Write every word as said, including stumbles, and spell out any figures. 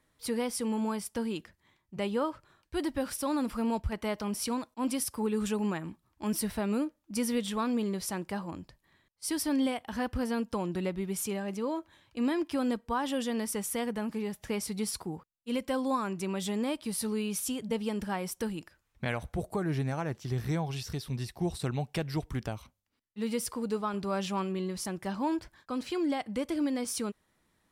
Serait ce moment historique. D'ailleurs, peu de personnes ont vraiment prêté attention au discours le jour même, en ce fameux dix-huit juin mille neuf cent quarante. Ce sont les représentants de la B B C Radio, et même qu'on n'a pas jugé nécessaire d'enregistrer ce discours. Il était loin d'imaginer que celui-ci deviendra historique. Mais alors pourquoi le général a-t-il réenregistré son discours seulement quatre jours plus tard ? Le discours du vingt-deux juin mille neuf cent quarante confirme la détermination